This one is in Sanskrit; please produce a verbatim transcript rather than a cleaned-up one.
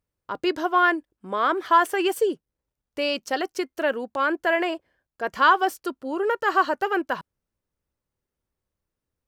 अपि भवान् मां हासयसि? ते चलच्चित्ररूपान्तरणे कथावस्तु पूर्णतः हतवन्तः।